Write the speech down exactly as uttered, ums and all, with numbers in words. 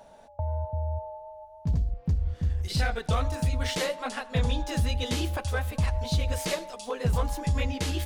Ich habe Dante sie bestellt, man hat mir Miente sie geliefert. Traffic hat mich hier gescampt, obwohl der sonst mit mir nie beef.